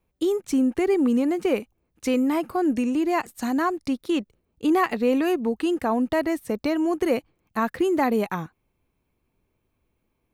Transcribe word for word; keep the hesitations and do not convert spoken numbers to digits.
ᱤᱧ ᱪᱤᱱᱛᱟᱹ ᱨᱮ ᱢᱤᱱᱟᱹᱧᱟ ᱡᱮ ᱪᱮᱱᱱᱟᱭ ᱠᱷᱚᱱ ᱫᱤᱞᱞᱤ ᱨᱮᱭᱟᱜ ᱥᱟᱱᱟᱢ ᱴᱤᱠᱤᱴ ᱤᱧᱟᱹᱜ ᱨᱮᱞᱳᱭᱮ ᱵᱩᱠᱤᱝ ᱠᱟᱣᱩᱱᱴᱟᱨ ᱨᱮ ᱥᱮᱴᱮᱨ ᱢᱩᱫᱽᱨᱮ ᱟᱹᱠᱷᱨᱤᱧ ᱫᱟᱲᱮᱭᱟᱜᱼᱟ ᱾